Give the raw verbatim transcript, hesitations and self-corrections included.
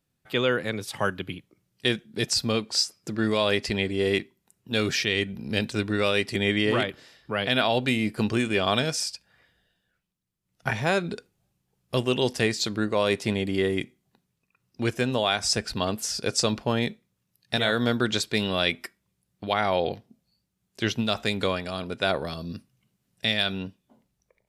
and it's hard to beat. It it smokes the Brewell eighteen eighty-eight. No shade meant to the Brewell eighteen eighty-eight. Right, right. And I'll be completely honest. I had a little taste of Brewell eighteen eighty-eight within the last six months at some point. And yeah. I remember just being like, wow, there's nothing going on with that rum. And